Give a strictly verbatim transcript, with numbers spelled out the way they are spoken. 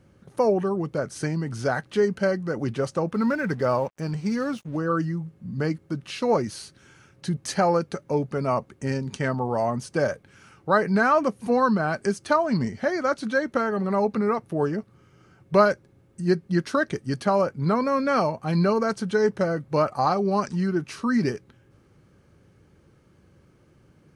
folder with that same exact JPEG that we just opened a minute ago, and here's where you make the choice to tell it to open up in Camera Raw instead. Right now the format is telling me, hey, that's a JPEG, I'm going to open it up for you. But you, you trick it. You tell it, no, no, no, I know that's a JPEG, but I want you to treat it